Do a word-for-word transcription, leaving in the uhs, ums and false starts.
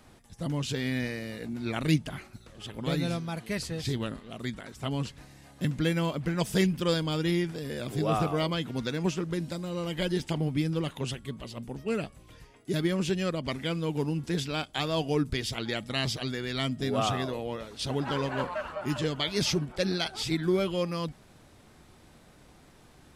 Estamos en La Rita, ¿os acordáis? De los Marqueses. Sí, bueno, La Rita. Estamos en pleno en pleno centro de Madrid eh, haciendo wow. este programa, y como tenemos el ventanal a la calle, estamos viendo las cosas que pasan por fuera. Y había un señor aparcando con un Tesla, ha dado golpes al de atrás, al de delante, wow. no sé qué, se ha vuelto loco. Y he dicho, ¿para qué es un Tesla si luego no